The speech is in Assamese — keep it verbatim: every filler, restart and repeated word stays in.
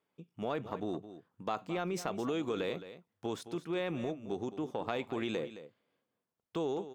মই ভাবো বাকি আমি চাবলৈ গ'লে বস্তুটোৱে মোক বহুতো সহায় কৰিলে তো